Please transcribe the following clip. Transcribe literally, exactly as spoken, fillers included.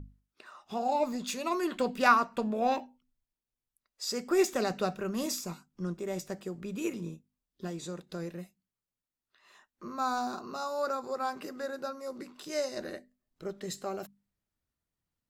Oh, avvicinami il tuo piatto, boh. Se questa è la tua promessa, non ti resta che ubbidirgli, la esortò il re. Ma, ma ora vorrà anche bere dal mio bicchiere, protestò la